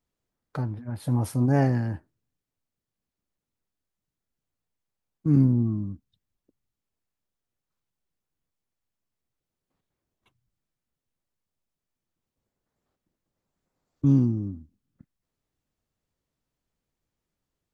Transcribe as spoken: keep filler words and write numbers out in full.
感じがしますね。うん。うん。